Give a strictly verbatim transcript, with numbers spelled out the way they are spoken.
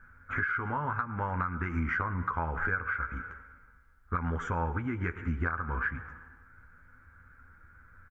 که شما هم مانند ایشان کافر شوید و مساوی یکدیگر باشید.